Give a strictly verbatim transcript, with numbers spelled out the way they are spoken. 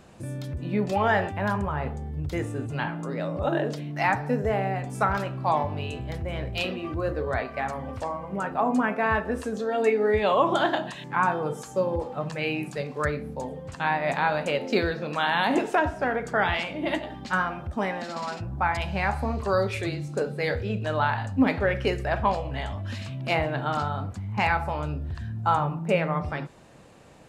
You won. And I'm like, this is not real. After that, Sonic called me, and then Amy Witherite got on the phone. I'm like, oh my God, this is really real. I was so amazed and grateful. I, I had tears in my eyes. I started crying. I'm planning on buying half on groceries because they're eating a lot. My grandkids at home now. And uh, half on um, paying off my